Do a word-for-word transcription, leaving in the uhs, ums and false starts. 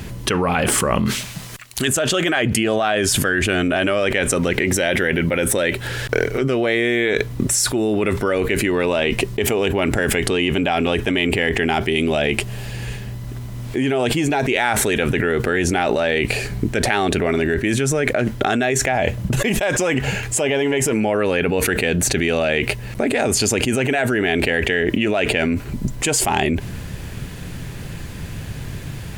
derive from. It's such like an idealized version. I know like I said like exaggerated, but it's like the way school would have broke if you were like if it like went perfectly, even down to like the main character not being like, you know, like he's not the athlete of the group, or he's not like the talented one in the group. He's just like a, a nice guy. Like that's like it's like I think it makes it more relatable for kids to be like like yeah, it's just like he's like an everyman character. You like him just fine.